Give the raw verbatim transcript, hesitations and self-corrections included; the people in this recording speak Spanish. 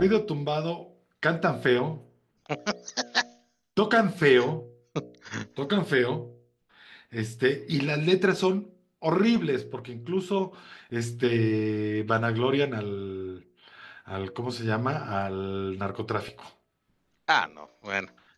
Oído tumbado, cantan feo, tocan feo, tocan feo, este, y las letras son horribles, porque incluso este, vanaglorian al, al, ¿cómo se llama? Al narcotráfico. Ah, no, bueno.